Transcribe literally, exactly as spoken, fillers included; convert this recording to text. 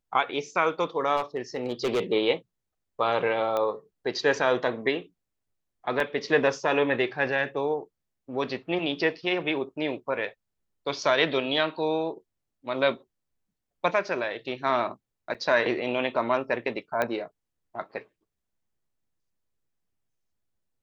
और इस साल तो थोड़ा फिर से नीचे गिर गई है। पर अ, पिछले साल तक भी, अगर पिछले दस सालों में देखा जाए तो वो जितनी नीचे थी अभी उतनी ऊपर है। तो सारी दुनिया को मतलब पता चला है कि हाँ, अच्छा इ- इन्होंने कमाल करके दिखा दिया आखिर।